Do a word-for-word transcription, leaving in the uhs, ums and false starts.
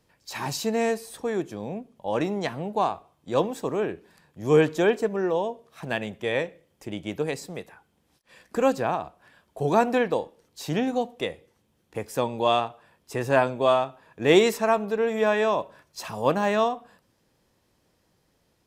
자신의 소유 중 어린 양과 염소를 유월절 제물로 하나님께 드리기도 했습니다. 그러자 고관들도 즐겁게 백성과 제사장과 레위 사람들을 위하여 자원하여